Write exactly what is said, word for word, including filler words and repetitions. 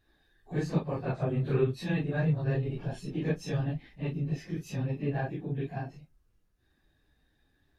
Questo ha portato all'introduzione di vari modelli di classificazione e di descrizione dei dati pubblicati.